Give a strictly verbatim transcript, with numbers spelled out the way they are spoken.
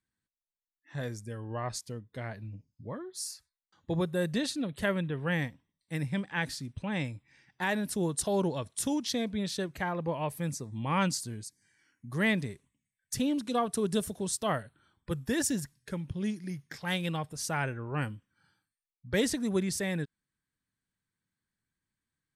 has their roster gotten worse? But with the addition of Kevin Durant and him actually playing, adding to a total of two championship caliber offensive monsters, granted, teams get off to a difficult start, but this is completely clanging off the side of the rim. Basically what he's saying is